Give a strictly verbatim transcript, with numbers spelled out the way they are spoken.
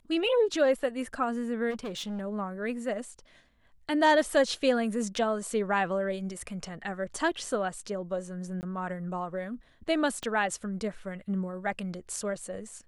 We may rejoice that these causes of irritation no longer exist, and that if such feelings as jealousy, rivalry, and discontent ever touch celestial bosoms in the modern ballroom, they must arise from different and more recondite sources.